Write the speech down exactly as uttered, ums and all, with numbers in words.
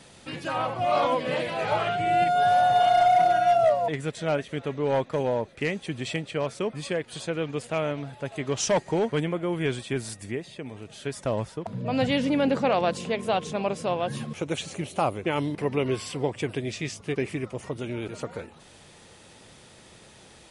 Jak zaczynaliśmy, to było około pięć do dziesięciu osób. Dzisiaj jak przyszedłem, dostałem takiego szoku, bo nie mogę uwierzyć, jest dwieście, może trzysta osób. Mam nadzieję, że nie będę chorować, jak zacznę morsować. Przede wszystkim stawy. Miałem problemy z łokciem tenisisty, w tej chwili po wchodzeniu jest okej.